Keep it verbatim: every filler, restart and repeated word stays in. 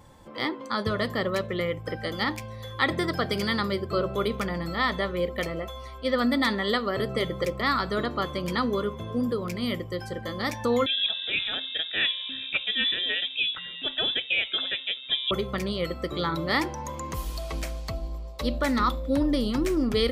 அதோட கருவேப்பிலை எடுத்துருக்கேங்க. அடுத்தது பார்த்திங்கன்னா நம்ம இதுக்கு ஒரு பொடி பண்ணணுங்க, அதான் வேர்க்கடலை. இதை வந்து நான் நல்லா வறுத்து எடுத்திருக்கேன். அதோட பார்த்திங்கன்னா ஒரு பூண்டு ஒன்று எடுத்து வச்சுருக்கேங்க. தோல் பொடி பண்ணி எடுத்துக்கலாங்க. இப்போ நான் பூண்டையும் வேர்